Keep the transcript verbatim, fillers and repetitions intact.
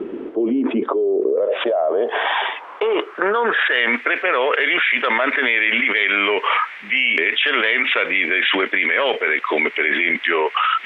politico-razziale, e non sempre però è riuscito a mantenere il livello di eccellenza di, delle sue prime opere, come per esempio